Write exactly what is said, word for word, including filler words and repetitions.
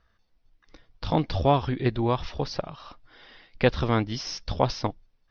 trente-trois rue Édouard Frossard, quatre-vingt-dix, trois cents